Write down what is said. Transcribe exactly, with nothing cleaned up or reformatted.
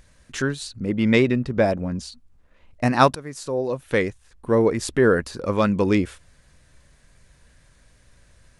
Natures may be made into bad ones, and out of a soul of faith grow a spirit of unbelief.